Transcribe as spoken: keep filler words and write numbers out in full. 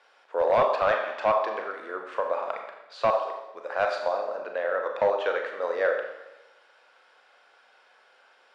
For a long time he talked into her ear from behind, softly, with a half-smile and an air of apologetic familiarity.